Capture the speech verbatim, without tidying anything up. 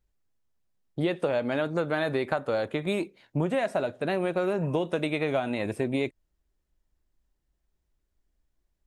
ये तो है, मैंने मतलब मैंने देखा तो है, क्योंकि मुझे ऐसा लगता है ना, मेरे को दो तरीके के गाने हैं, जैसे कि एक